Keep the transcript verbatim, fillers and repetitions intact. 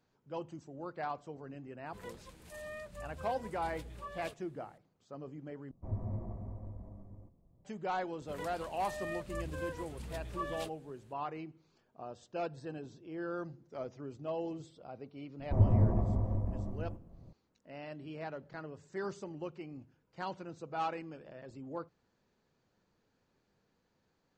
go to for workouts over in Indianapolis. And I called the guy Tattoo Guy. Some of you may remember. Tattoo Guy was a rather awesome-looking individual with tattoos all over his body, uh, studs in his ear, uh, through his nose. I think he even had one here in his, in his lip. And he had a kind of a fearsome-looking countenance about him as he worked.